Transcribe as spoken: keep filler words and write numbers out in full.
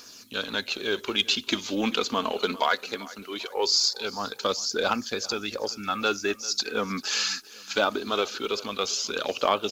ja in der äh, Politik gewohnt, dass man auch in Wahlkämpfen durchaus äh, mal etwas äh, handfester sich auseinandersetzt. Ähm, werbe immer dafür, dass man das äh, auch da